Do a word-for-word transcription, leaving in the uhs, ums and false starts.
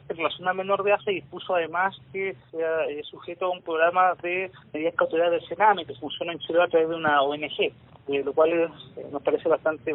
La zona menor de ACE dispuso además que sea eh, sujeto a un programa de medidas cautelares del Sename que funciona en Chile a través de una O N G, eh, lo cual eh, nos parece bastante